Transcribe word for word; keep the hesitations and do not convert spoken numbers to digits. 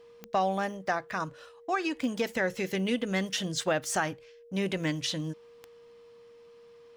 boland dot com. Or you can get there through the New Dimensions website, New Dimensions.